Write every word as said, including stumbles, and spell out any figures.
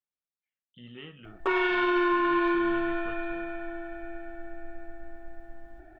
Il est le plus haut sommet d'Équateur.